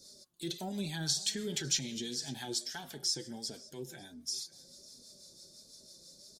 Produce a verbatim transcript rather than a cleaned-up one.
It only has two interchanges and has traffic signals at both ends.